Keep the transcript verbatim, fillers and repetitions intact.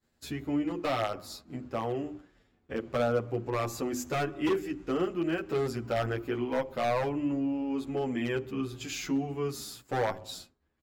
ficam inundados. Então, é para a população estar evitando, né, transitar naquele local nos momentos de chuvas fortes.